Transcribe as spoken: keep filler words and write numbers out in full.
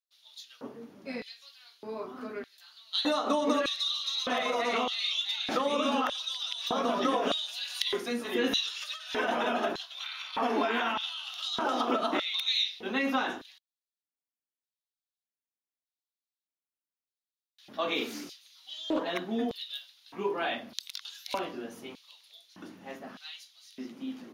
예. 그거를 아니야, 너 너 너 너 너 너 센스 아 뭐야? The next one. Okay. And who group right fall into the same has the highest possibility to